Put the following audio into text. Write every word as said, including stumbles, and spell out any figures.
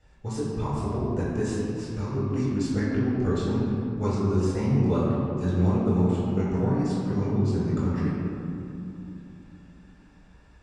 Was it possible that this supposedly respectable person was of the same blood as one of the most notorious criminals in the country?